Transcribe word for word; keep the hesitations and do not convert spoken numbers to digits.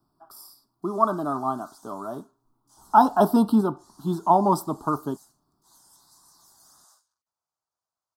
We want him in our lineup still, right? I, I think he's a he's almost the perfect